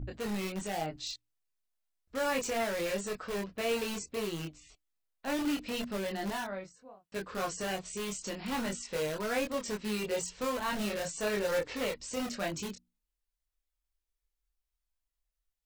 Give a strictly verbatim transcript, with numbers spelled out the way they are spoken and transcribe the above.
at the moon's edge. Bright areas are called Baily's beads. Only people in a narrow swath across Earth's eastern hemisphere were able to view this full annular solar eclipse in twenty twenty.